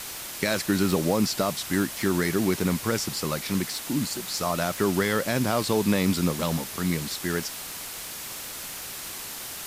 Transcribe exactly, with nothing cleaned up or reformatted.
Gaskers is a one-stop spirit curator with an impressive selection of exclusive, sought-after, rare, and household names in the realm of premium spirits.